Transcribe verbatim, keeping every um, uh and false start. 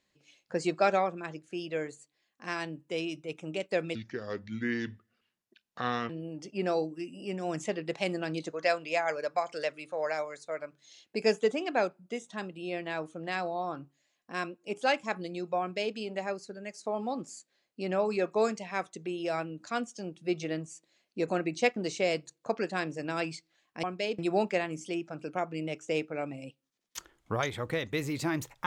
because you've got automatic feeders and they, they can get their milk ad lib. And, you know, you know, instead of depending on you to go down the yard with a bottle every four hours for them. Because the thing about this time of the year now, from now on, um, it's like having a newborn baby in the house for the next four months. You know, you're going to have to be on constant vigilance. You're going to be checking the shed a couple of times a night. And you won't get any sleep until probably next April or May. Right, okay, busy times.